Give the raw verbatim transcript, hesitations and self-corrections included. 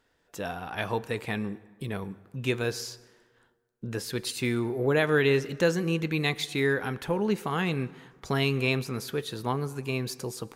Uh, I hope they can, you know, give us the Switch two or whatever it is. It doesn't need to be next year. I'm totally fine playing games on the Switch as long as the games still support